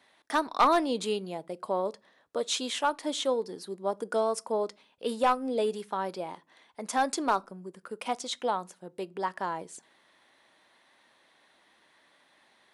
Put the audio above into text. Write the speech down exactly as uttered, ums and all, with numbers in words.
"Come on, Eugenia," they called, but she shrugged her shoulders with what the girls called a young ladyfied air, and turned to Malcolm with a coquettish glance of her big black eyes.